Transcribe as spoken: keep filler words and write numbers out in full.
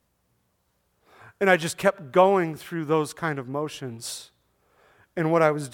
And I just kept going through those kind of motions. And what I was